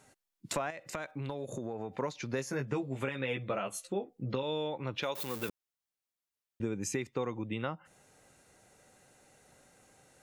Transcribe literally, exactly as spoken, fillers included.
Това е, това е много хубав въпрос, чудесен е. Дълго време е братство, до началото на деветдесет и втора година.